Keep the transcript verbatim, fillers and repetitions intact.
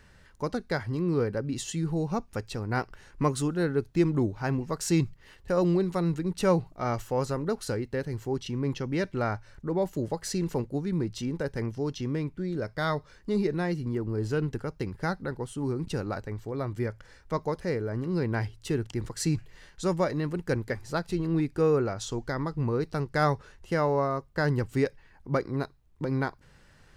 Có tất cả những người đã bị suy hô hấp và trở nặng, mặc dù đã được tiêm đủ hai mũi vaccine. Theo ông Nguyễn Văn Vĩnh Châu, à, Phó Giám đốc Sở Y tế Thành phố Hồ Chí Minh cho biết là độ bao phủ vaccine phòng covid mười chín tại Thành phố Hồ Chí Minh tuy là cao, nhưng hiện nay thì nhiều người dân từ các tỉnh khác đang có xu hướng trở lại thành phố làm việc và có thể là những người này chưa được tiêm vaccine. Do vậy nên vẫn cần cảnh giác trước những nguy cơ là số ca mắc mới tăng cao theo uh, ca nhập viện, bệnh nặng, bệnh nặng.